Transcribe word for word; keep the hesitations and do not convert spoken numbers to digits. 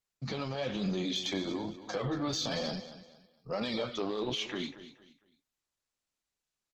You can imagine these two, covered with sand, running up the little street.